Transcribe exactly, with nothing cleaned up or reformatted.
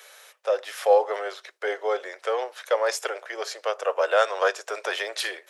tá de folga mesmo, que pegou ali. Então fica mais tranquilo assim pra trabalhar, não vai ter tanta gente